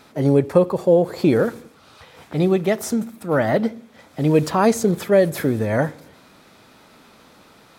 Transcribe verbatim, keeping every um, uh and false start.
and you would poke a hole here, and you would get some thread, and you would tie some thread through there,